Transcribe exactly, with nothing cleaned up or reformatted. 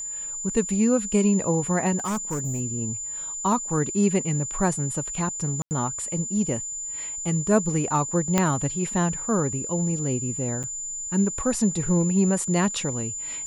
with a view of getting over an awkward meeting, awkward even in the presence of Captain Lennox and Edith, and doubly awkward now that he found her the only lady there, and the person to whom he must naturally